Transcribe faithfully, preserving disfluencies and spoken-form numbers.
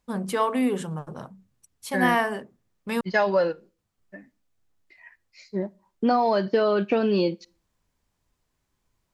很焦虑什么的。现对，在比较稳。对，是。那我就祝你